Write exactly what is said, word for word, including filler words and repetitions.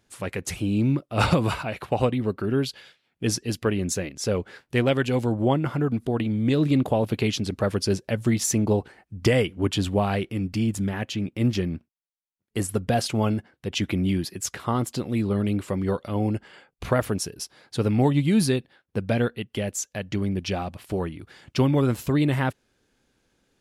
like a team of high quality recruiters is is pretty insane. So they leverage over one hundred forty million qualifications and preferences every single day, which is why Indeed's matching engine is the best one that you can use. It's constantly learning from your own preferences. So the more you use it, the better it gets at doing the job for you. Join more than three and a half